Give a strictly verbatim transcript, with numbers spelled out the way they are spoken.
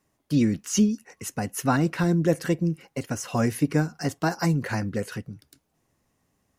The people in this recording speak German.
Diözie ist bei Zweikeimblättrigen etwas häufiger als bei Einkeimblättrigen.